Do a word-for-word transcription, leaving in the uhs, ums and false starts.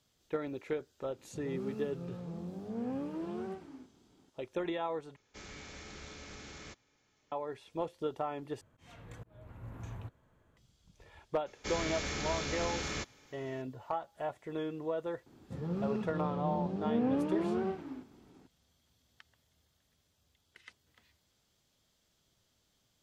during the trip. Let's see, we did like thirty hours a hours most of the time, just but going up some long hills and hot afternoon weather, I would turn on all nine misters.